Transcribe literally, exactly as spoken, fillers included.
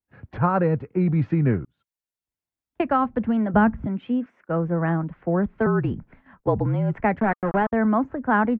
Todd Ent, A B C News. Kickoff between the Bucs and Chiefs goes around four thirty. Global News, Sky Tracker weather, mostly cloudy.